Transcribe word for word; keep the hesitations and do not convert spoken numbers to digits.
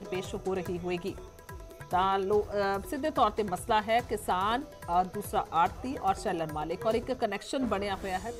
पेश हो रही होगी। ਤਾਂ ਲੋ ਸਿੱਧੇ ਤੌਰ ਤੇ ਮਸਲਾ ਹੈ ਕਿਸਾਨ, ਦੂਸਰਾ ਆੜਤੀ ਔਰ ਸੈਲਰ ਮਾਲਿਕ, ਔਰ ਇੱਕ ਕਨੈਕਸ਼ਨ ਬਣਿਆ ਹੋਇਆ ਹੈ।